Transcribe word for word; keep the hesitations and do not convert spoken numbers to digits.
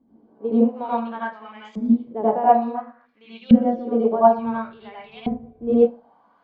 les mouvements migratoires massifs, la famine, les violations des droits humains et la guerre, n'est